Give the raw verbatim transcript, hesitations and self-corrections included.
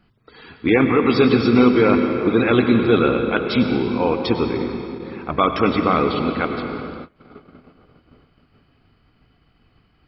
The Emperor presented Zenobia with an elegant villa at Tibul, or Tivoli, about twenty miles from the capital.